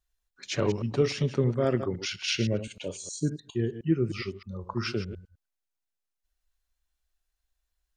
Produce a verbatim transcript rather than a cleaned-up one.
Chciał widocznie tą wargą przytrzymać wczas sypkie i rozrzutne okruszyny.